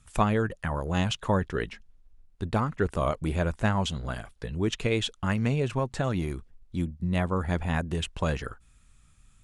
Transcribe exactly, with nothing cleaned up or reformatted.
fired our last cartridge. The doctor thought we had a thousand left, in which case I may as well tell you you'd never have had this pleasure.